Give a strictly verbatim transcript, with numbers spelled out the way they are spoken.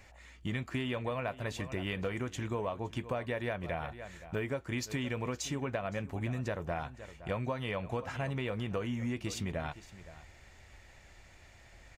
이는 그의 영광을 나타내실 때에 너희로 즐거워하고 기뻐하게 하려 함이라. 너희가 그리스도의 이름으로 치욕을 당하면 복 있는 자로다. 영광의 영 곧 하나님의 영이 너희 위에 계심이라.